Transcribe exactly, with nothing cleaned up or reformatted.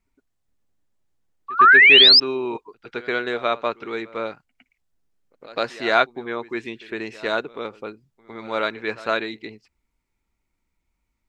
Eu tô querendo, eu tô querendo levar a patroa aí pra passear, comer uma coisinha diferenciada pra fazer, comemorar o aniversário aí que a gente